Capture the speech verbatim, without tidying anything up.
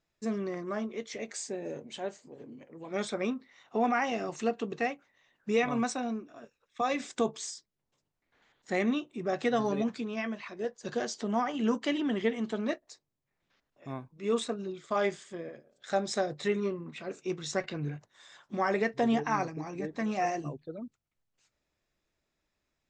رايزن تسعة اتش اكس مش عارف أربعمية وسبعين. هو معايا في اللابتوب بتاعي بيعمل اه. مثلا خمسة توبس، فاهمني؟ يبقى كده هو زي. ممكن يعمل حاجات ذكاء اصطناعي لوكالي من غير انترنت، اه. بيوصل للفايف خمسة تريليون مش عارف ايه بير سكند ده. معالجات ده تانية بيعمل اعلى، معالجات تانية ترانسليت مثلا اقل. او كده.